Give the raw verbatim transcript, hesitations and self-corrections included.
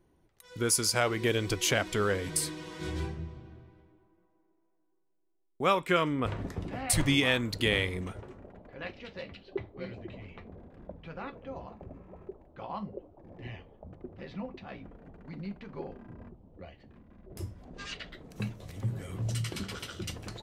This is how we get into Chapter eight. Welcome to the end game. Collect your things. Where's the key? To that door. Gone. Damn. There's no time. We need to go. Right.